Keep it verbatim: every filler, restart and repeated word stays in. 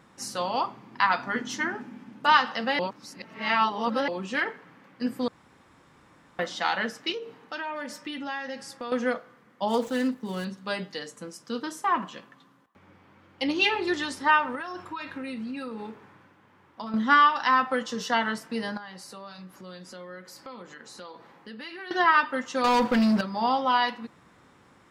saw, aperture, but available exposure, influenced by shutter speed, but our speed light exposure also influenced by distance to the subject. And here you just have a real quick review on how aperture, shutter speed, and I S O influence our exposure. So the bigger the aperture opening, the more light we